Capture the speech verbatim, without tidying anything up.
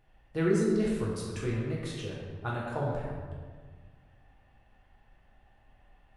There is a difference between a mixture and a compound.